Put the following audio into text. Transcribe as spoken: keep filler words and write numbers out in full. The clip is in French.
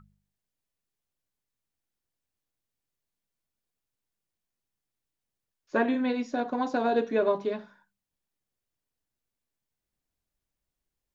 Salut Mélissa, comment ça va depuis avant-hier?